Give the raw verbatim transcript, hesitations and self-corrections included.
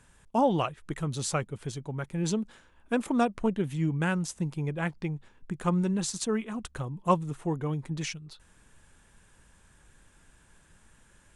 All life becomes a psychophysical mechanism, and from that point of view, man's thinking and acting become the necessary outcome of the foregoing conditions.